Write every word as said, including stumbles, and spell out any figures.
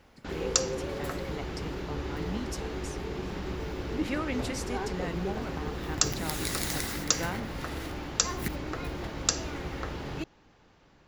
creativity around collecting online meetups. If you're interested to learn more about how the Java can help you learn,